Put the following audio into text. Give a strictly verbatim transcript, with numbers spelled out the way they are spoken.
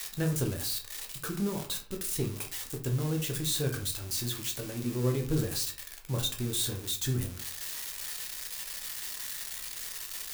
Nevertheless, he could not but think that the knowledge of his circumstances which the lady already possessed must be of service to him.